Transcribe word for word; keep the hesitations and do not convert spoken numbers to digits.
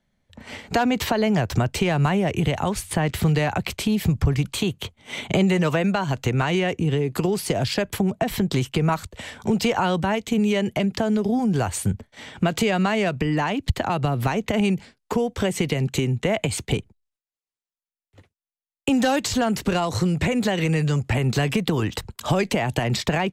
Damit verlängert Matthäa Maier ihre Auszeit von der aktiven Politik. Ende November hatte Maier ihre große Erschöpfung öffentlich gemacht und die Arbeit in ihren Ämtern ruhen lassen. Matthäa Maier bleibt aber weiterhin Co-Präsidentin der S P. In Deutschland brauchen Pendlerinnen und Pendler Geduld. Heute hat ein Streik